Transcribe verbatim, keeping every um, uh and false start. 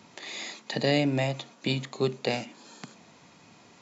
Today might be a good day.